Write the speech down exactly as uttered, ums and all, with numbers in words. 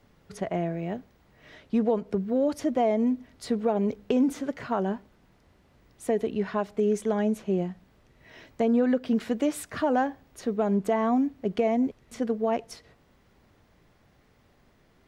water area. You want the water then to run into the colour so that you have these lines here. Then you're looking for this colour to run down again to the white